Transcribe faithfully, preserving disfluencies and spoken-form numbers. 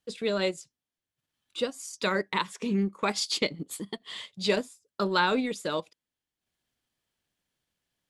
Just realize, just start asking questions. Just allow yourself